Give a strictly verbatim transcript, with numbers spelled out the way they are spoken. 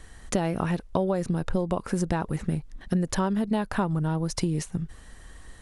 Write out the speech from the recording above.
Day I had always my pillboxes about with me, and the time had now come when I was to use them.